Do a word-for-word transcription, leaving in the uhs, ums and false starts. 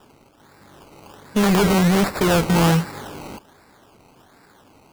Мы будем вместе, я знаю.